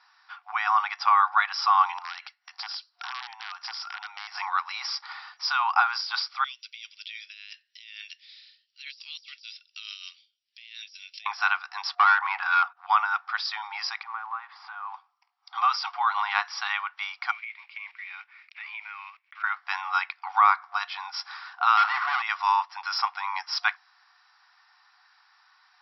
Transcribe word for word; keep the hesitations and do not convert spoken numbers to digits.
wail on a guitar, write a song, and like it just, I don't even know, it's just an amazing release. So I was just thrilled to be able to do that, and there's all sorts of uh, bands and things that have inspired me to want to pursue music in my life. So most importantly, I'd say would be Coheed and Cambria, the emo group and like rock legends. Uh, they really evolved into something spectacular.